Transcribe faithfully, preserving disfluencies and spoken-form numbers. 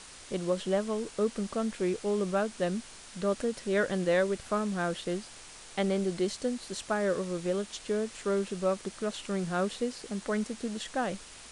It was level, open country all about them, dotted here and there with farmhouses, and in the distance the spire of a village church rose above the clustering houses and pointed to the sky.